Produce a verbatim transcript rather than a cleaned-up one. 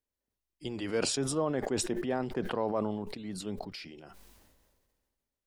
In diverse zone queste piante trovano un utilizzo in cucina.